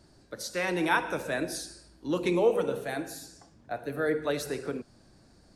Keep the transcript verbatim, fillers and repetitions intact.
But standing at the fence, looking over the fence, at the very place they couldn't